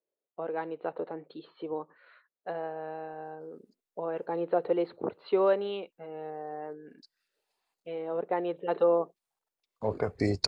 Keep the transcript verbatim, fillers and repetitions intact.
ho organizzato tantissimo. Eh, ho organizzato le escursioni, ehm, e ho organizzato... Ho capito.